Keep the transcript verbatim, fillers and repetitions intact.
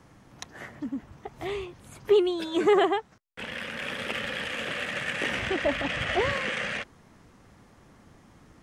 Spinny.